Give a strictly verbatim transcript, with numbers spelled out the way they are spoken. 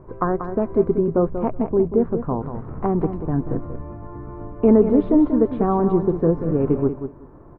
are expected to be both technically difficult and expensive. In addition to the challenges associated with